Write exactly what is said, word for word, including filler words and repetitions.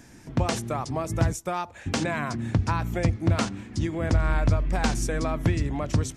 Bus stop, must I stop? Nah, I think not. You and I are the past, c'est la vie, much respect.